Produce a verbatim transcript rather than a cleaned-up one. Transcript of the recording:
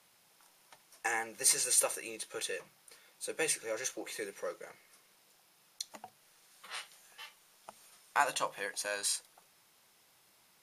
and this is the stuff that you need to put in. So basically I'll just walk you through the program. At the top here it says